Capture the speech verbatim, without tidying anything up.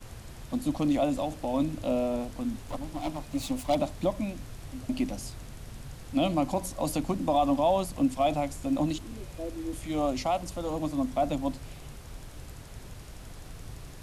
Und so konnte ich alles aufbauen. Äh, und da muss man einfach sich so Freitag blocken, dann geht das. Ne? Mal kurz aus der Kundenberatung raus und freitags dann auch nicht für Schadensfälle oder irgendwas, sondern Freitag wird